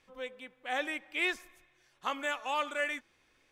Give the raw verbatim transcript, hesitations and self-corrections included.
रुपए की पहली किस्त हमने ऑलरेडी